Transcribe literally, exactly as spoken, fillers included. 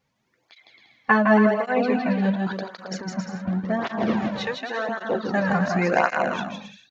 اولین باری که کنار دختر قصص خوندم، تعجب کردم دختر همسایه برام شد.